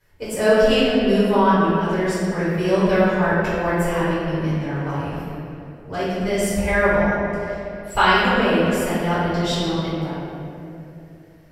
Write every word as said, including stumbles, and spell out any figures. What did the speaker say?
It's okay to move on when others have revealed their heart towards having you in their life. Like this parable, find a way to send out additional info.